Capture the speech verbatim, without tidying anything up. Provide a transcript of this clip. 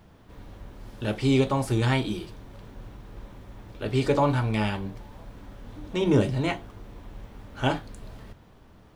แล้วพี่ก็ต้องซื้อให้อีกแล้วพี่ก็ต้องทำงานนี่เหนื่อยนะเนี่ยฮะ